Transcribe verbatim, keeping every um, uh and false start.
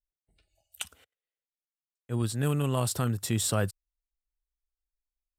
It was nil nil last time the two sides